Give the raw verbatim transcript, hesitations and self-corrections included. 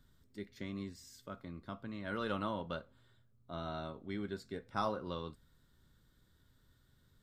Dick Cheney's fucking company. I really don't know, but uh, we would just get pallet loads.